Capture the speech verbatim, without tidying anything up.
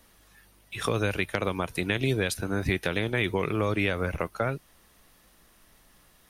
Hijo de Riccardo Martinelli, de ascendencia italiana, y Gloria Berrocal.